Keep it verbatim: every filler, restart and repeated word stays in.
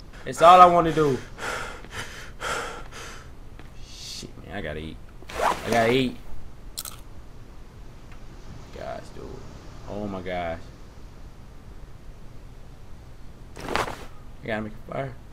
It's all I want to do. Shit, man, I gotta eat. I gotta eat. Gosh, dude. Oh my gosh. I gotta make a fire.